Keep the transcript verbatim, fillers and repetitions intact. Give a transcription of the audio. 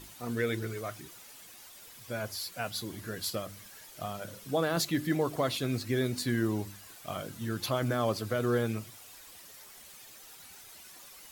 I'm really, really lucky. That's absolutely great stuff. I uh, want to ask you a few more questions, get into uh, your time now as a veteran.